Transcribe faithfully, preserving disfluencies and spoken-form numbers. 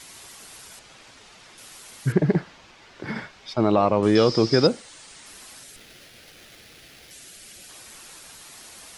عشان العربيات وكده.